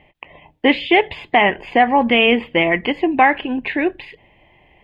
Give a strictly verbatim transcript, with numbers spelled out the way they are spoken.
The ship spent several days there disembarking troops